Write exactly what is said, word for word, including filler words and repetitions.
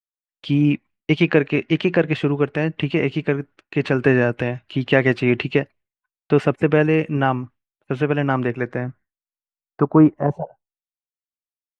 कि एक एक करके एक एक करके शुरू करते हैं, ठीक है, एक एक करके चलते जाते हैं कि क्या क्या चाहिए, ठीक है। तो सबसे पहले नाम, सबसे पहले नाम देख लेते हैं। तो कोई ऐसा,